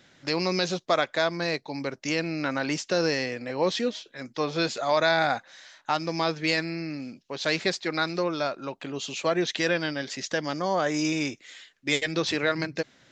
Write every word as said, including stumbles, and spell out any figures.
de unos meses para acá me convertí en analista de negocios, entonces ahora ando más bien, pues ahí gestionando la- lo que los usuarios quieren en el sistema, ¿no? Ahí viendo si realmente